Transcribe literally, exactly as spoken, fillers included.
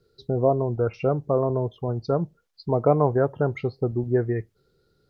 zmywaną deszczem, paloną słońcem, smaganą wiatrem przez te długie wieki.